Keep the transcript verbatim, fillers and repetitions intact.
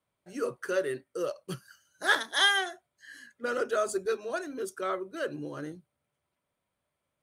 You're cutting up. Mello Johnson, good morning, Miss Carver. Good morning.